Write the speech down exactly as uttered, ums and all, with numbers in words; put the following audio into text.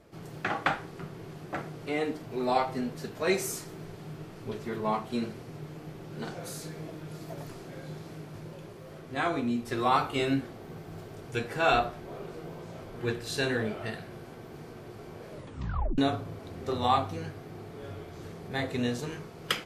and locked into place with your locking nuts. Now we need to lock in the cup with the centering pin. Open up the locking mechanism